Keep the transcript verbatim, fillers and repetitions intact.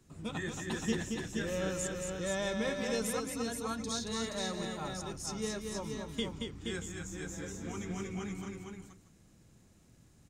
Yes, yes, yes, yes, yes. Yeah, maybe there's something that you want to share uh, with us. Let's hear from him. Yes, yes, yes, yes. Morning, morning, morning, morning, morning.